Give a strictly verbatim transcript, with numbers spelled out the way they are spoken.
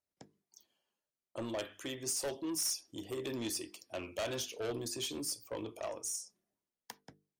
Unlike previous sultans, he hated music and banished all musicians from the palace.